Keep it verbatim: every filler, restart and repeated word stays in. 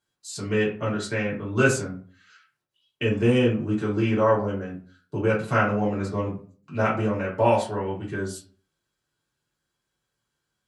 submit, understand, and listen. And then we could lead our women, but we have to find a woman that's going to not be on that boss role, because